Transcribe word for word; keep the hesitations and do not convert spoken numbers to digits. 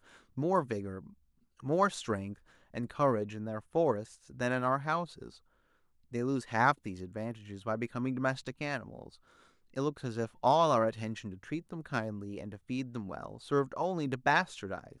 more vigor, more strength, and courage in their forests than in our houses. They lose half these advantages by becoming domestic animals. It looks as if all our attention to treat them kindly and to feed them well served only to bastardize